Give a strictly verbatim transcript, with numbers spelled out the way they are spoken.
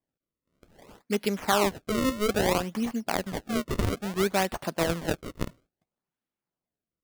Mit dem VfB wurde er in diesen beiden Spielbetrieben jeweils Tabellenletzter.